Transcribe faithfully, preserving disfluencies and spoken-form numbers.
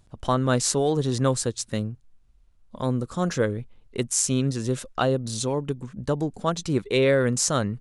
Upon my soul, it is no such thing. On the contrary, it seems as if I absorbed a double quantity of air and sun,